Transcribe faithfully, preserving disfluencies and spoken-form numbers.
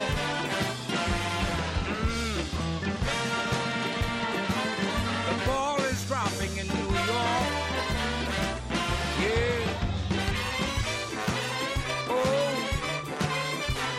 The ball is dropping in New York. Yeah.